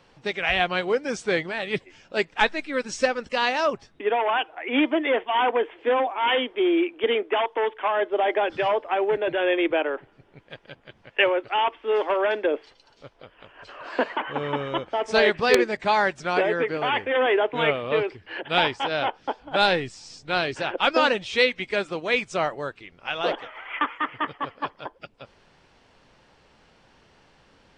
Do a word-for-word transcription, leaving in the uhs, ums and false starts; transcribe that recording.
thinking, hey, I might win this thing, man. You, like, I think you were the seventh guy out. You know what? Even if I was Phil Ivey getting dealt those cards that I got dealt, I wouldn't have done any better. It was absolutely horrendous. uh, so you're blaming the cards, not That's your ability. That's exactly right. That's my oh, excuse. Okay. Nice, uh, nice, nice. Uh, I'm not in shape because the weights aren't working. I like it.